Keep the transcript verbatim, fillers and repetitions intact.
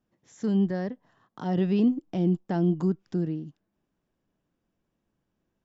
Sundar, Arvind, and Tanguturi.